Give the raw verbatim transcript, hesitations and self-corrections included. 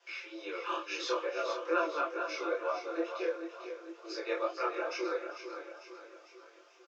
Je suis, euh, je suis sûr qu'il y a plein, plein, plein de choses à voir avec, euh, vous allez avoir plein, plein de choses à voir.